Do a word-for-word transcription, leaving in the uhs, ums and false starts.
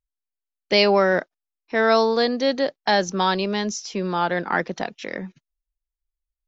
They were heralded as monuments to modern architecture.